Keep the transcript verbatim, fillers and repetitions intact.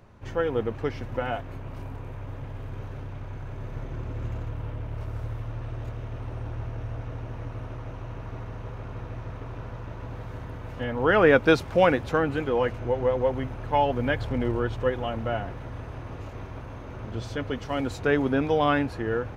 trailer to push it back. And really at this point it turns into like what, what we call the next maneuver, a straight line back. I'm just simply trying to stay within the lines here.